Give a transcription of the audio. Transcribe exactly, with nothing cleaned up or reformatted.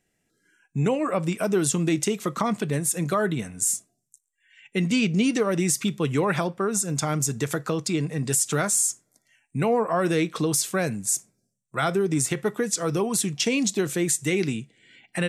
nor of the others whom they take for confidants and guardians. Indeed, neither are these people your helpers in times of difficulty and, and distress, nor are they close friends. Rather, these hypocrites are those who change their face daily and